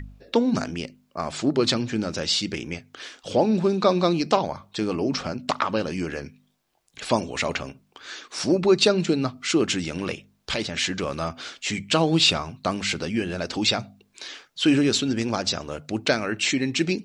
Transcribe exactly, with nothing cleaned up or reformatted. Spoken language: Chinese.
东南面啊，伏伯将军呢在西北面。黄昏刚刚一到啊，这个楼船打败了越人，放火烧城。伏伯将军呢设置营垒，派遣使者呢去招降当时的越人来投降。所以说这孙子兵法讲的不战而屈人之兵